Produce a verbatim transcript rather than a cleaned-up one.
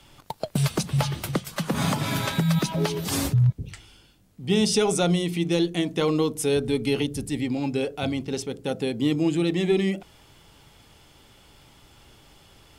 Bien, chers amis fidèles internautes de Guérit T V Monde, amis téléspectateurs, bien bonjour et bienvenue